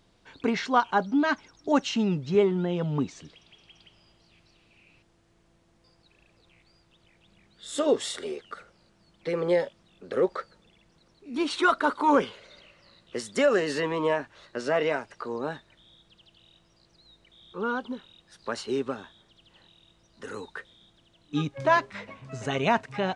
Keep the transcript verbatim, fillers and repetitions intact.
пришла одна очень дельная мысль. Суслик, ты мне друг? Еще какой! Сделай за меня зарядку, а? Ладно. Спасибо, друг. Итак, зарядка